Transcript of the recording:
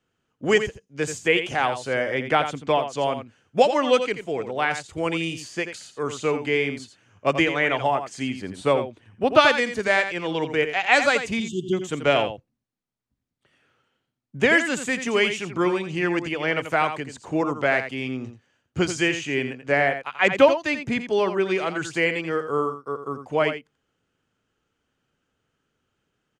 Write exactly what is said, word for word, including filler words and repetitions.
with the steakhouse uh, and got some thoughts on what we're looking for the last twenty-six or so games of the Atlanta Hawks season. So we'll dive into that in a little bit. As I teased with Dukes and Bell, there's a situation brewing here with the Atlanta Falcons quarterbacking position that I don't think people are really understanding or, or, or, or quite